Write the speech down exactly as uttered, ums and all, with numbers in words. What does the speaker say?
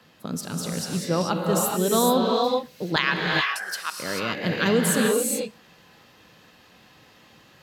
phones downstairs. You go up this little ladder to the top area, and I would say